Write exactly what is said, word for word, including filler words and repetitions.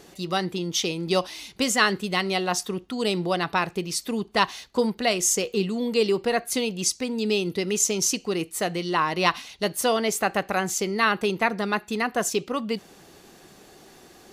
antincendio. Pesanti danni alla struttura in buona parte distrutta, complesse e lunghe le operazioni di spegnimento e messa in sicurezza dell'area. La zona è stata transennata e in tarda mattinata si è provveduto